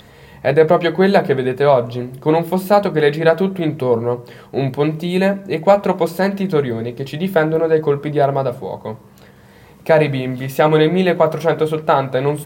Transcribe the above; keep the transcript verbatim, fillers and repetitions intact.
Ed è proprio quella che vedete oggi, con un fossato che le gira tutto intorno, un pontile e quattro possenti torioni che ci difendono dai colpi di arma da fuoco. Cari bimbi, siamo nel millequattrocentosettanta e non